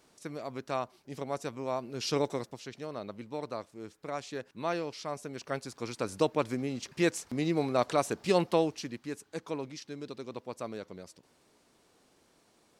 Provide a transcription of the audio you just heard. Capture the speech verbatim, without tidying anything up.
Chcemy, aby ta informacja była szeroko rozpowszechniona na billboardach, w prasie. Mają szansę mieszkańcy skorzystać z dopłat, wymienić piec minimum na klasę piątą, czyli piec ekologiczny. My do tego dopłacamy jako miasto.